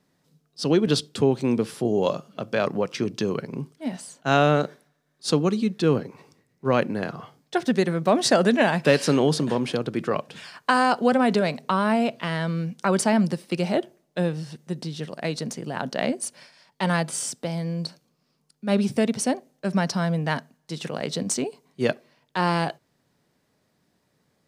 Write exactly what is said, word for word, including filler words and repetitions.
So we were just talking before about what you're doing. Yes. Uh, so what are you doing right now? Dropped a bit of a bombshell, didn't I? That's an awesome bombshell to be dropped. Uh, what am I doing? I am, I would say I'm the figurehead of the digital agency Loud Days, and I'd spend maybe thirty percent of my time in that digital agency. Yeah. Uh,